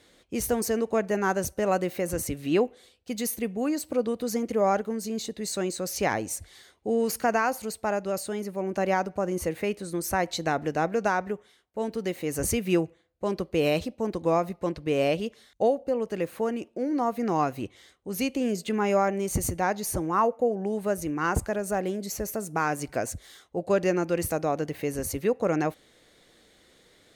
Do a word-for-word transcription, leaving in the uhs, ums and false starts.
Estão sendo coordenadas pela Defesa Civil, que distribui os produtos entre órgãos e instituições sociais. Os cadastros para doações e voluntariado podem ser feitos no site w w w ponto defesa civil ponto p r ponto gov ponto b r ou pelo telefone um nove nove. Os itens de maior necessidade são álcool, luvas e máscaras, além de cestas básicas. O coordenador estadual da Defesa Civil, Coronel